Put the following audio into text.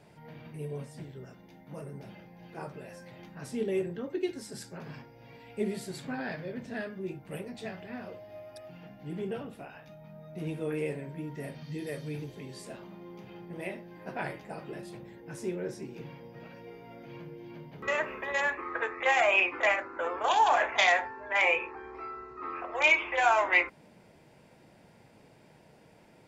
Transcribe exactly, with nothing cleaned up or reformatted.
And he wants you to love one another. God bless. I'll see you later. And don't forget to subscribe. If you subscribe, every time we bring a chapter out, you'll be notified. Then you go ahead and read that, do that reading for yourself. Amen? All right. God bless you. I'll see you when I see you. Bye. This is the day that the Lord has made. We shall rejoice.